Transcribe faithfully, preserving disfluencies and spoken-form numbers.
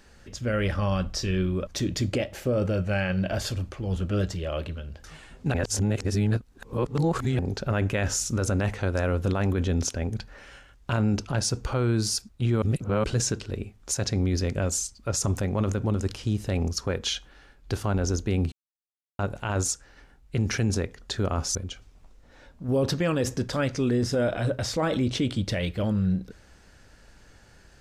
It's very hard to, to, to get further than a sort of plausibility argument. And I guess there's an echo there of the language instinct. And I suppose you're implicitly setting music as, as something, one of the one of the key things which define us as being as intrinsic to us. Well, to be honest, the title is a, a slightly cheeky take on